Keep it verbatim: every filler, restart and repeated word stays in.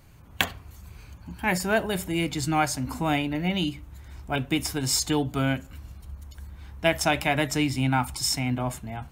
Okay, so that left the edges nice and clean, and any like bits that are still burnt, that's okay, that's easy enough to sand off now.